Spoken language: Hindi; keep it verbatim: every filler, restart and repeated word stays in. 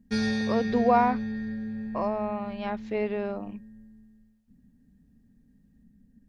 अ, दुआ, अ, या फिर